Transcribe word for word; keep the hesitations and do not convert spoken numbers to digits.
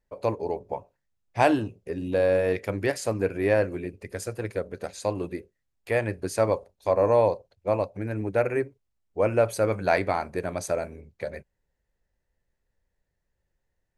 ابطال اوروبا، هل اللي كان بيحصل للريال والانتكاسات اللي كانت بتحصل له دي كانت بسبب قرارات غلط من المدرب، ولا بسبب لعيبة عندنا مثلا كانت؟